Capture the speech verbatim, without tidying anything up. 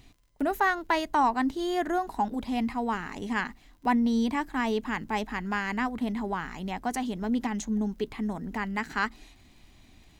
คุณผู้ฟังไปต่อกันที่เรื่องของอุเทรถวายค่ะวันนี้ถ้าใครผ่านไปผ่านมาหน้าอุเทรถวายเนี่ยก็จะเห็นว่ามีการชุมนุมปิดถนนกันนะคะ